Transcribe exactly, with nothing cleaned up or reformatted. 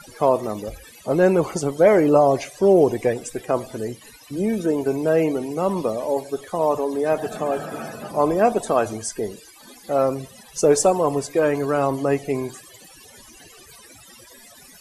card number. And then there was a very large fraud against the company using the name and number of the card on the, advertise on the advertising scheme. Um, so someone was going around making